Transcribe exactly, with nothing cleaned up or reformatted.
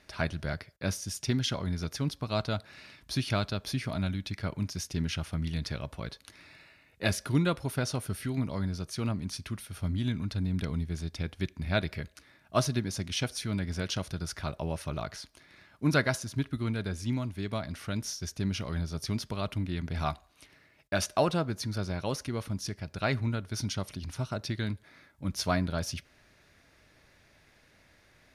Heidelberg. Er ist systemischer Organisationsberater, Psychiater, Psychoanalytiker und systemischer Familientherapeut. Er ist Gründerprofessor für Führung und Organisation am Institut für Familienunternehmen der Universität Witten-Herdecke. Außerdem ist er geschäftsführender Gesellschafter des Karl Auer Verlags. Unser Gast ist Mitbegründer der Simon Weber and Friends Systemische Organisationsberatung GmbH. Er ist Autor bzw. Herausgeber von ca. dreihundert wissenschaftlichen Fachartikeln und zweiunddreißig